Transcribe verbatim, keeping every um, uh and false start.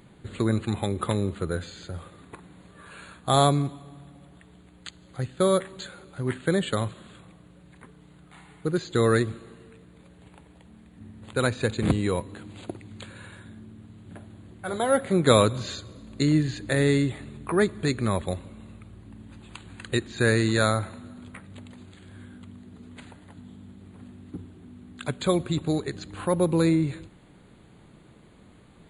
Flew in from Hong Kong for this. So. Um, I thought I would finish off with a story that I set in New York. An American Gods is a great big novel. It's a... Uh, I've told people it's probably